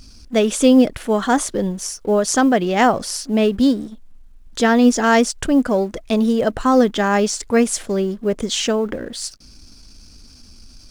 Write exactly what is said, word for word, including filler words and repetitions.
They sing it for husbands or somebody else, maybe. Johnny's eyes twinkled and he apologized gracefully with his shoulders.